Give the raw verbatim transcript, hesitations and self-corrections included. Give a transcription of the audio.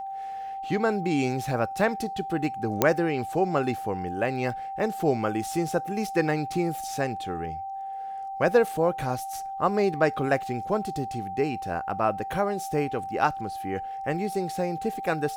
Human beings have attempted to predict the weather informally for millennia and formally since at least the nineteenth century. Weather forecasts are made by collecting quantitative data about the current state of the atmosphere and using scientific understanding